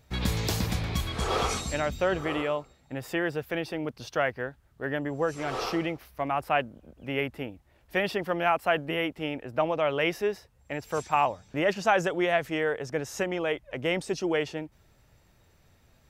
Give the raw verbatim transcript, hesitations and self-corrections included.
In our third video, in a series of finishing with the striker, we're going to be working on shooting from outside the eighteen. Finishing from outside the eighteen is done with our laces, and it's for power. The exercise that we have here is going to simulate a game situation.